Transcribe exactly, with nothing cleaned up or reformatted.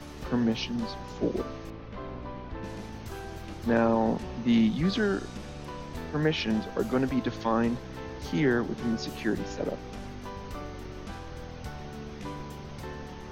permissions for. Now, the user permissions are going to be defined here within the security setup.